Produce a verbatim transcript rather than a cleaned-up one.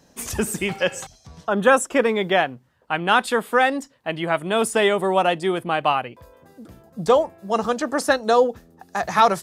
to see this. I'm just kidding again. I'm not your friend, and you have no say over what I do with my body. Don't one hundred percent know how to